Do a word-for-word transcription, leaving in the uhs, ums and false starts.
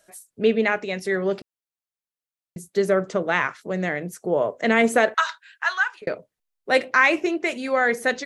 maybe not the answer you're looking for. Deserve to laugh when they're in school. And I said, oh, I love you. Like, I think that you are such a